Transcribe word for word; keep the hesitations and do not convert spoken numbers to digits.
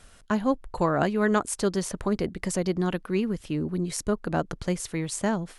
I hope, Cora, you are not still disappointed because I did not agree with you when you spoke about the place for yourself.